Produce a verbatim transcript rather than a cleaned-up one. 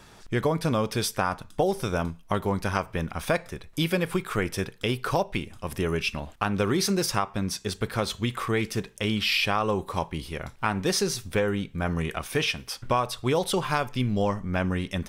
you're going to notice that both of them are going to have been affected, even if we created a copy of the original. And the reason this happens is because we created a shallow copy here. And this is very memory efficient. But we also have the more memory intensive